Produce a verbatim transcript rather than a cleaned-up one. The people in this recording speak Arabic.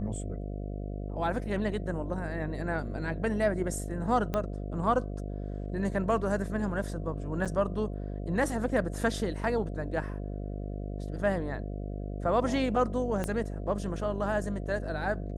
مصبر. وعلى فكره جميله جدا والله، يعني انا انا عجباني اللعبه دي، بس انهارت برضه انهارت لان كان برضه الهدف منها منافسه بابجي، والناس برضه الناس على فكره بتفشل الحاجه وبتنجحها، مش تبقى فاهم يعني. فبابجي برضه هزمتها، بابجي ما شاء الله هزمت ثلاث العاب